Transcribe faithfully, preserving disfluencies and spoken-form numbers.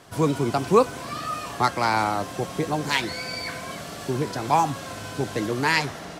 Phường phường Tam Phước hoặc là thuộc huyện Long Thành, thuộc huyện Trảng Bom, thuộc tỉnh Đồng Nai